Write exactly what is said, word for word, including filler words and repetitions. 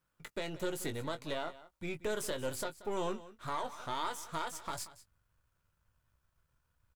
black panther सिनेमांतल्या Peter सेलर्साक पळोवन हांव हांस हांस हांस